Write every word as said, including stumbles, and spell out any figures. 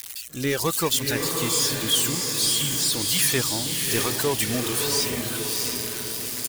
Les records sont indiqués ci-dessous s'ils sont différents des records du monde officiel.